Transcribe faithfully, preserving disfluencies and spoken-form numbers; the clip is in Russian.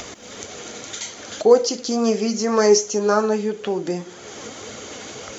котики невидимая стена на ютубе